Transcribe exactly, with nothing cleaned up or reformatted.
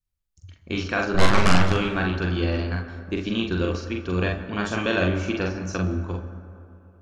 È il caso del romanzo Il marito di Elena, definito dallo scrittore "una ciambella riuscita senza buco".